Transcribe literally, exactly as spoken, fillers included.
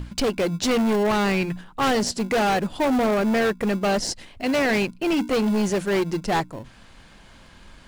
take a genuine, honest-to-God homo Americanibus, and there ain't anything he's afraid to tackle.